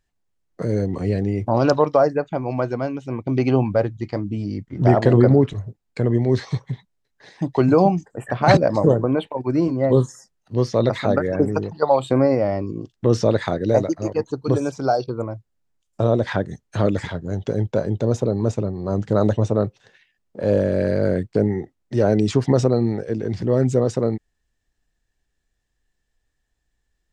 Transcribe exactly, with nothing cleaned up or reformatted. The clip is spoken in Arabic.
آم، يعني هو انا برضو عايز افهم، هما زمان مثلا لما كان بيجي لهم برد كان بي... بي- كانوا بيتعبوا كان بيموتوا، كانوا بيموتوا. كلهم استحالة، ما ما كناش موجودين يعني. بص بص أقول لك اصل حاجة البرد بالذات يعني. حاجة موسمية يعني. بص أقول لك حاجة، لا لا اكيد دي أه، كانت لكل بص، الناس اللي عايشة زمان. أنا هقول لك حاجة هقول لك حاجة أنت أنت أنت مثلا مثلا عند- كان عندك مثلا، آه كان يعني شوف مثلا الإنفلونزا مثلا